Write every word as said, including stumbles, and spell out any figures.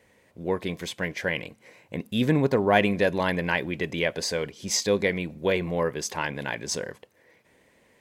working for spring training. And even with the writing deadline the night we did the episode, he still gave me way more of his time than I deserved.